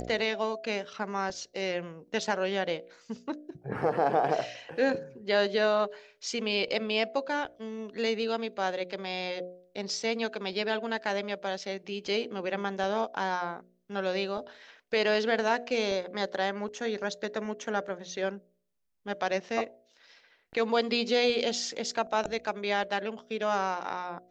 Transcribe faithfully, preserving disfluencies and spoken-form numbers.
alter ego que jamás eh, desarrollaré. yo, yo, si mi, en mi época mmm, le digo a mi padre que me enseño, que me lleve a alguna academia para ser D J, me hubieran mandado a, no lo digo, pero es verdad que me atrae mucho y respeto mucho la profesión. Me parece que un buen D J es, es capaz de cambiar, darle un giro a, a,